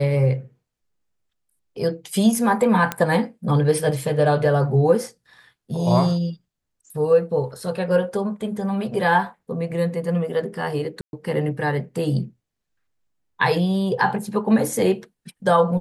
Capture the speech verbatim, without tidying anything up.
Eu fiz matemática, né? Na Universidade Federal de Alagoas. Ó, E foi, pô. Só que agora eu tô tentando migrar. Tô migrando, tentando migrar de carreira. Tô querendo ir pra área de T I. Aí, a princípio, eu comecei a estudar alguns